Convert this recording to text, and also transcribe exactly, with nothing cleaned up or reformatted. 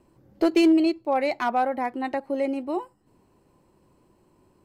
তো তিন মিনিট পরে আবারও ঢাকনাটা খুলে নিব।